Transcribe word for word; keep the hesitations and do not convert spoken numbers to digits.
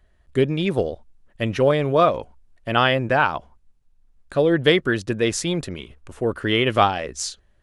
good and evil, and joy and woe, and I and thou. Colored vapors did they seem to me before creative eyes.